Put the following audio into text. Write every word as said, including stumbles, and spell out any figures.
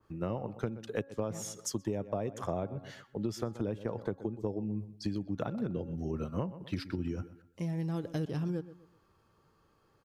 Ne, und könnt etwas zu der beitragen. Und das ist dann vielleicht ja auch der Grund, warum sie so gut angenommen wurde, ne, die Studie. Ja, genau. Also da haben wir